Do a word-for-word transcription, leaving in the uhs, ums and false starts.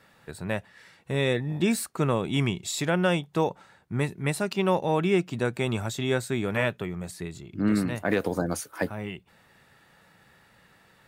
ですね。えー、リスクの意味知らないと目, 目先の利益だけに走りやすいよねというメッセージですね。うん、ありがとうございます。はい。はい